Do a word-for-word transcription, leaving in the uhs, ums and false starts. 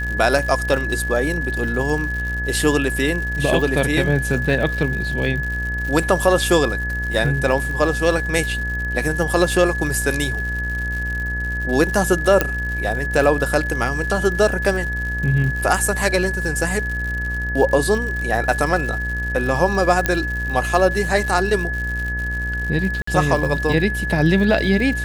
بقالك اكتر من اسبوعين بتقول لهم الشغل فين الشغل باكتر فين كمان، صدقني اكتر من اسبوعين. وانت مخلص شغلك، يعني انت مم. لو في مخلص شغلك ماشي، لكن انت مخلص شغلك ومستنيهم، وانت هتتضرر. يعني انت لو دخلت معاهم انت هتتضرر كمان. مهم. فاحسن حاجه اللي انت تنسحب. واظن يعني اتمنى اللي هم بعد المرحله دي هيتعلموا. يا ريت صح والله، ولا يا غلطان؟ ريت يتعلموا، لا يا ريت